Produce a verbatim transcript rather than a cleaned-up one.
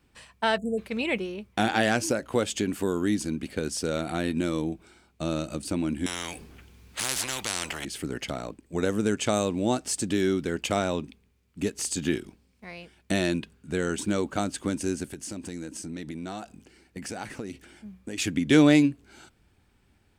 of the community. I, I asked that question for a reason because uh, I know uh, of someone who has no boundaries for their child. Whatever their child wants to do, their child gets to do. Right. And there's no consequences if it's something that's maybe not exactly they should be doing.